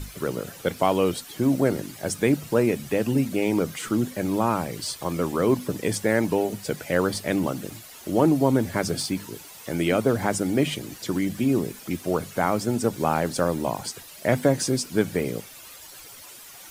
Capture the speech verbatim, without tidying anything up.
thriller that follows two women as they play a deadly game of truth and lies on the road from Istanbul to Paris and London. One woman has a secret, and the other has a mission to reveal it before thousands of lives are lost. F X's The Veil.